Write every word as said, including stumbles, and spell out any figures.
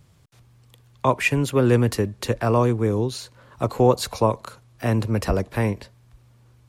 Options were limited to alloy wheels, a quartz clock and metallic paint.